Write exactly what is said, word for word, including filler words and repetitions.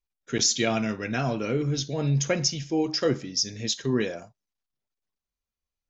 Cristiano Ronaldo has won twenty-four trophies in his career.